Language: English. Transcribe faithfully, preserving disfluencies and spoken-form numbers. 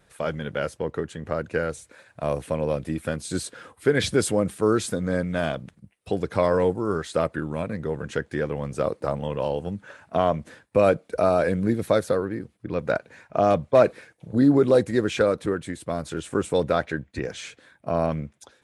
Five Minute Basketball Coaching Podcast, uh, Funnel on Defense. Just finish this one first and then uh, pull the car over or stop your run and go over and check the other ones out. Download all of them. Um, but uh, and leave a five-star review. We love that. Uh, but we would like to give a shout out to our two sponsors. First of all, Doctor Dish. Um,